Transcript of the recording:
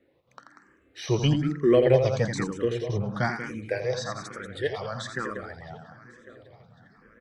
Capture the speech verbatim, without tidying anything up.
Sovint l'obra d'aquests autors provocà interès a l'estranger abans que a Alemanya.